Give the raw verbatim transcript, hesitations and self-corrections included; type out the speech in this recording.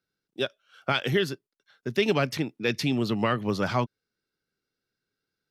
Yeah. Uh, here's the the thing about team that team was remarkable is how